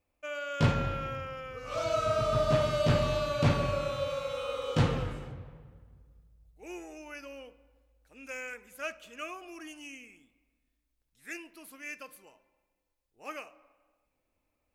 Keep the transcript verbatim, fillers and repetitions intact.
沖縄森に毅然とそびえ立つは我が